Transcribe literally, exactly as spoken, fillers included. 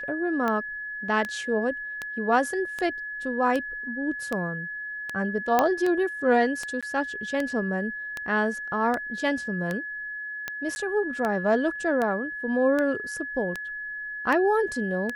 a remark that showed he wasn't fit to wipe boots on. And with all due deference to such gentlemen as are gentlemen, Mister Hoopdriver looked around for moral support. "I want to know